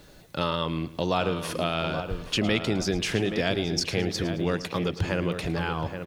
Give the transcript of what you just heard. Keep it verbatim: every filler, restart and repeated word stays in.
Um, a lot of uh, Jamaicans and Trinidadians came to work on the Panama Canal